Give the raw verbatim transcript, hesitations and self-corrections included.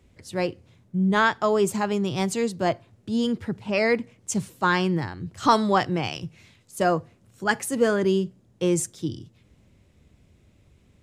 right? Not always having the answers, but being prepared to find them, come what may. So flexibility is key.